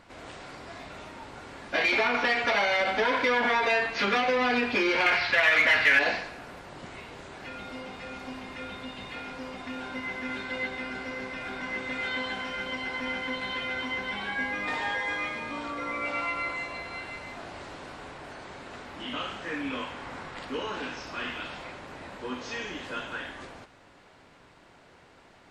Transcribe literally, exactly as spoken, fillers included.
にばん線から東京方面津田沼行き発車いたします。にばん線のドアが閉まります。ご注意ください。